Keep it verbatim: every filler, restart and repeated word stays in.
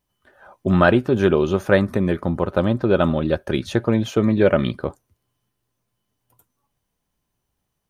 Un marito geloso fraintende il comportamento della moglie attrice con il suo miglior amico.